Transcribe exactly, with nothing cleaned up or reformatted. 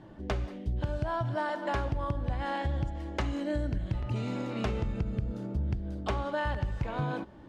A love life that won't last. Didn't I give you all that I got?